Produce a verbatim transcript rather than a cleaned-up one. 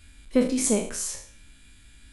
fifty-six,